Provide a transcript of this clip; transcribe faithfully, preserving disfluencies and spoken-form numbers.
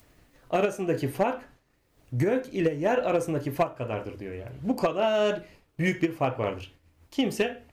arasındaki fark gök ile yer arasındaki fark kadardır diyor yani. Bu kadar büyük bir fark vardır. Kimse